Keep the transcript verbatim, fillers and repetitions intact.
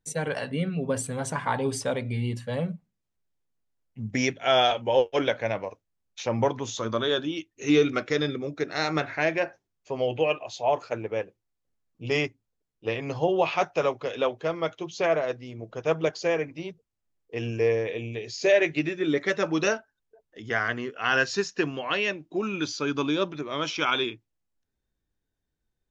السعر القديم وبس مسح عليه والسعر الجديد، فاهم؟ بيبقى بقول لك انا برضه، عشان برضه الصيدليه دي هي المكان اللي ممكن امن حاجه في موضوع الاسعار، خلي بالك. ليه؟ لان هو حتى لو ك... لو كان مكتوب سعر قديم وكتب لك سعر جديد، ال... ال- السعر الجديد اللي كتبه ده يعني على سيستم معين كل الصيدليات بتبقى ماشيه عليه.